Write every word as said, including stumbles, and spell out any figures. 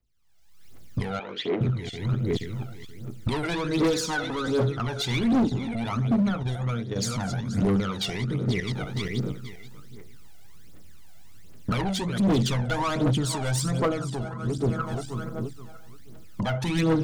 ఎవరు చేయండి చేయండి దేవుడు ఎన్ని చేస్తున్నాడు అలా చేయండి మీరు అనుకున్నారు దేవుడు అలా చేస్తున్నాడు దేవుడు అలా చేయండి చేయడం బయట చెప్తుంది చెడ్డవారిని చూసి వ్యసనపడద్దు భక్తి